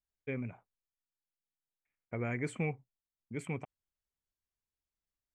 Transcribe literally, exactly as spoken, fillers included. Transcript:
منها. فبقى جسمه جسمه